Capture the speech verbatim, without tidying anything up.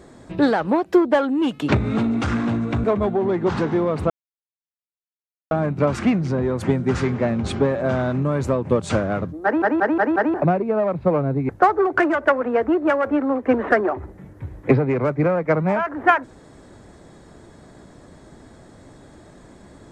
La moto del Miqui. El meu públic objectiu està entre els quinze i els vint-i-cinc anys. Bé, eh, no és del tot cert. Maria, Maria, Maria, Maria. Maria de Barcelona, digui. Tot el que jo t'hauria dit ja ho ha dit l'últim senyor. És a dir, retirar de carnet... Exacte.